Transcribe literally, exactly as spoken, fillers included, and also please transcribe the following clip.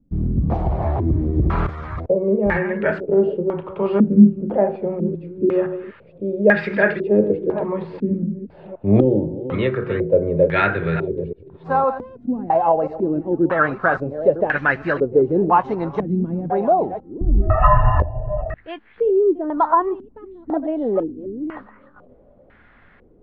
У меня иногда спрашивают, кто же фотографию в стекле. И я всегда отвечаю, что это мой сын. Ну, некоторые там не догадываются. So, I always feel an overbearing presence just out of my field of vision, watching and judging my every move. It seems I'm unfashionably late.